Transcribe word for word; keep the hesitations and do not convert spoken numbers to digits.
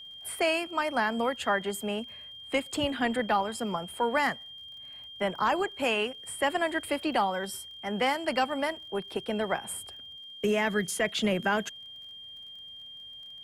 Say my landlord charges me fifteen hundred dollars a month for rent. Then I would pay seven hundred fifty dollars, and then the government would kick in the rest. The average Section eight voucher